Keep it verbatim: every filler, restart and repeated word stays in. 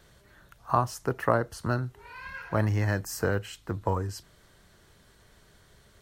asked the tribesman, when he had searched the boy's